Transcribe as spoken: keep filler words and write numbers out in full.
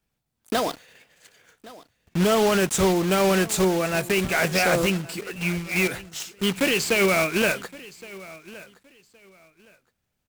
No one. No one. No one at all. No one at all. And I think I, th- so, I think you you you put it so well. Look.